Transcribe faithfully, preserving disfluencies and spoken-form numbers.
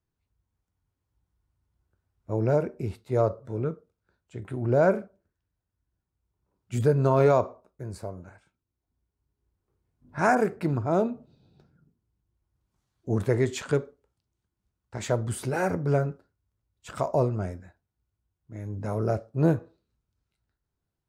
Va ular ehtiyot bo'lib, chunki ular juda noyob insonlar. Har kim ham o'rtaga chiqib tashabbuslar bilan chiqa olmaydi. Men davlatni